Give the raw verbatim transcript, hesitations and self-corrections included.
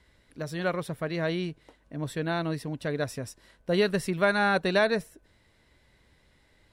La señora Rosa Farías ahí, emocionada, nos dice muchas gracias. Taller de Silvana Telares.